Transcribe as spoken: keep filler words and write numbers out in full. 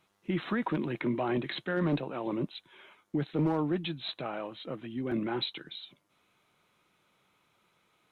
He frequently combined experimental elements with the more rigid styles of the Yuan masters.